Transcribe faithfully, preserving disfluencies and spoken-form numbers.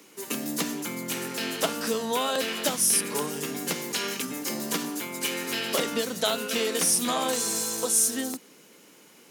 Покрывает тоской по берданке лесной, по свин.